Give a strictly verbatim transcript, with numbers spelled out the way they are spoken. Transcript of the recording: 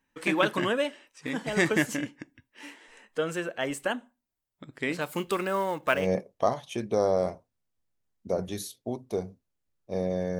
Que igual con nueve. Sí. Algo así. Entonces, ahí está. Ok. O sea, fue un torneo parejo. É, parte da, da disputa é,